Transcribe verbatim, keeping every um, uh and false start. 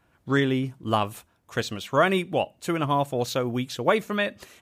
really love Christmas. We're only, what, two and a half or so weeks away from it.